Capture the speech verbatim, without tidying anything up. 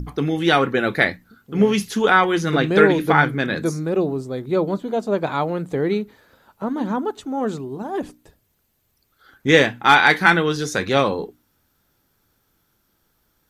the movie, I would have been okay. The movie's two hours and the like middle, thirty-five the, minutes. The middle was like, yo, once we got to like an hour and thirty, I'm like, how much more is left? Yeah, I, I kind of was just like, yo.